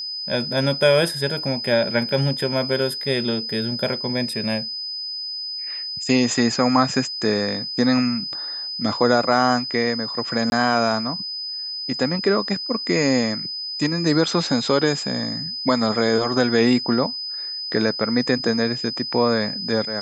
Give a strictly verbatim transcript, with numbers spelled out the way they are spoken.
¿Has, has notado eso, cierto? Como que arranca mucho más veloz que lo que es un carro convencional. Sí, sí, son más, este, tienen mejor arranque, mejor frenada, ¿no? Y también creo que es porque tienen diversos sensores, eh, bueno, alrededor del vehículo que le permiten tener este tipo de, de